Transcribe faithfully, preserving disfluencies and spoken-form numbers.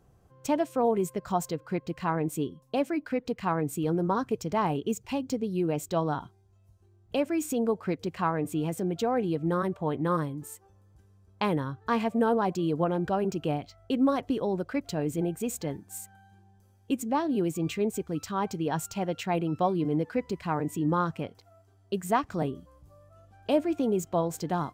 Tether fraud is the cost of cryptocurrency. Every cryptocurrency on the market today is pegged to the U S dollar. Every single cryptocurrency has a majority of nine point nines. Anna, I have no idea what I'm going to get. It might be all the cryptos in existence. Its value is intrinsically tied to the U S Tether trading volume in the cryptocurrency market. Exactly. Everything is bolstered up.